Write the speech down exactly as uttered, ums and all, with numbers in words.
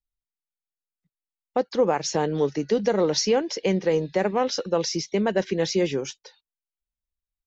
Pot trobar-se en multitud de relacions entre intervals del sistema d'afinació just.